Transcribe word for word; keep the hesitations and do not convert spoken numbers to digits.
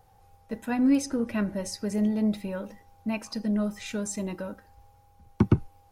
The primary school campus was in Lindfield, next to the North Shore Synagogue.